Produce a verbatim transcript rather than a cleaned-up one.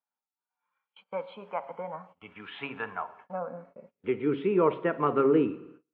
She said she'd get the dinner. Did you see the note? No, no, sir. Did you see your stepmother leave?